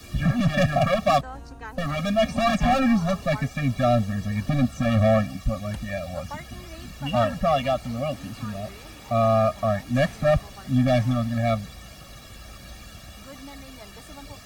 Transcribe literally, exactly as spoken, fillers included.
The ribbon next to it kind of just looked like a Saint John's version. Like it didn't say Hardy, but like yeah, it was. You yeah. probably got some royalties from that. Uh, all right. Next up, you guys know I'm gonna have